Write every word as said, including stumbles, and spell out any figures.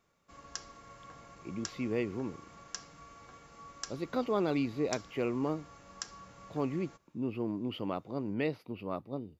Et vous surveillez vous-même. Parce que quand on analyse actuellement, conduite, nous, nous sommes à apprendre, messe, nous sommes à apprendre.